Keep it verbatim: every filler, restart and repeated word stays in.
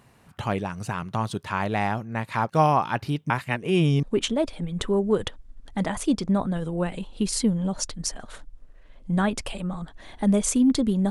ถอยหลังสามตอนสุดท้ายแล้วนะครับก็อาทิตย์กันเอง which led him into a wood and as he did not know the way he soon lost himself. Night came on and there seemed to be